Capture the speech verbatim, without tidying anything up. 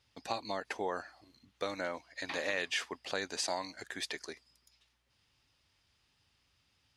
On the Pop Mart tour, Bono and The Edge would play the song acoustically.